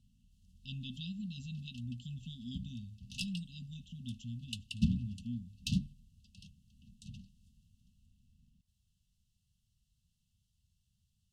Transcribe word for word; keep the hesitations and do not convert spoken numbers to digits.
And the driver doesn't get booking fee either. They were able through the trouble of touring with you.